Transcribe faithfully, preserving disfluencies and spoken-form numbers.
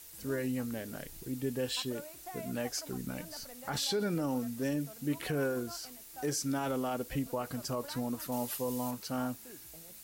three A M that night. We did that shit for the next three nights. I should have known then, because it's not a lot of people I can talk to on the phone for a long time.